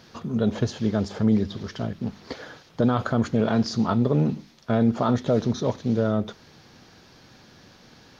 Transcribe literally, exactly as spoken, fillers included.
und ein Fest für die ganze Familie zu gestalten. Danach kam schnell eins zum anderen, ein Veranstaltungsort in der